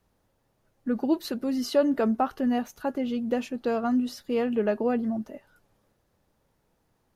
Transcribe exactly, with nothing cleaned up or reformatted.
Le groupe se positionne comme partenaire stratégique d'acheteurs industriels de l'agroalimentaire.